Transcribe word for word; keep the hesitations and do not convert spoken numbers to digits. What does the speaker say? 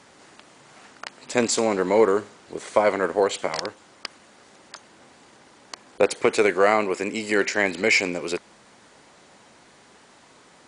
ten cylinder motor with five hundred horsepower. That's put to the ground with an E-gear transmission that was a